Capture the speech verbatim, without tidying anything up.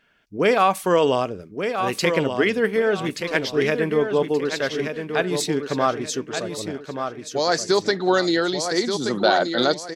Way off for a lot of them. Way off. Are they taking a breather here as we potentially head into a global recession? How do you see the commodity super cycle? Well, I still think we're in the early stages of that. And let's